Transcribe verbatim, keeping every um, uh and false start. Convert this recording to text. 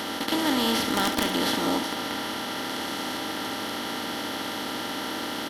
Second one is MapReduce mode.